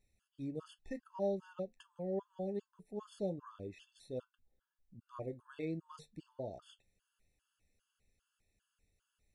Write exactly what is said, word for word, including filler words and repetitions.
"You must pick all that up tomorrow morning before sunrise," she said. "Not a grain must be lost."